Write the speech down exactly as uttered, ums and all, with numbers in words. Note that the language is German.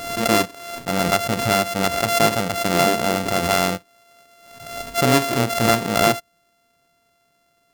wenn man das mit Herzen noch feststellen kann, dass die Leute waren, für mich insgesamt